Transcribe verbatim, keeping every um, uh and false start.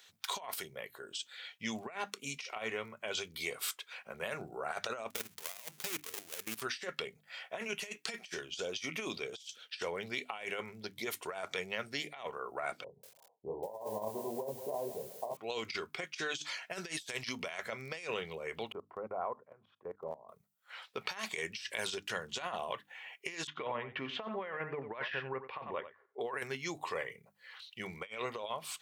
Coffee makers. You wrap each item as a gift, and then wrap it up in brown paper ready for shipping. And you take pictures as you do this, showing the item, the gift wrapping, and the outer wrapping. You log onto the website and upload your pictures, and they send you back a mailing label to print out and stick on. The package, as it turns out, is going to somewhere in the Russian Republic or in the Ukraine. You mail it off